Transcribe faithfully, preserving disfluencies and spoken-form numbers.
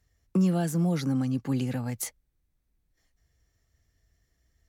невозможно манипулировать.